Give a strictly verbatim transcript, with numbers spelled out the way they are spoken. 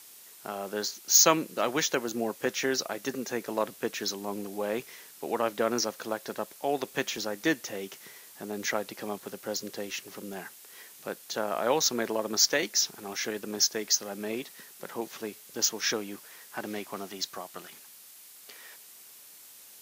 Uh, there's some, I wish there was more pictures. I didn't take a lot of pictures along the way, but what I've done is I've collected up all the pictures I did take and then tried to come up with a presentation from there. But uh, I also made a lot of mistakes, and I'll show you the mistakes that I made, but hopefully this will show you how to make one of these properly.